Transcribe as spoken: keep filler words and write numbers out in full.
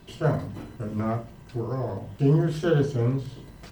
some, but not for all. Senior citizens